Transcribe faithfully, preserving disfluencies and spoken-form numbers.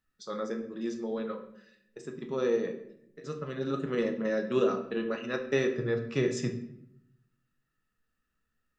personas en turismo, bueno, este tipo de, eso también es lo que me, me ayuda, pero imagínate tener que, si